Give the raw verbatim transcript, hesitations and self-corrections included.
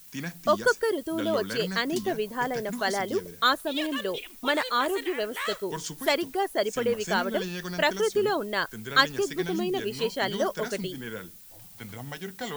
ఒక్కొక్క ఋతువులో వచ్చే అనేక విధాలైన ఫలాలు ఆ సమయంలో మన ఆరోగ్య వ్యవస్థకు సరిగ్గా సరిపడేవి కావడం ప్రకృతిలో ఉన్న అత్యద్భుతమైన విశేషాల్లో ఒకటి.